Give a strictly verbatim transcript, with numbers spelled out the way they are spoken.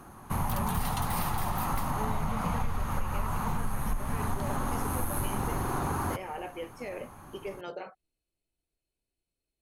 Chévere y que no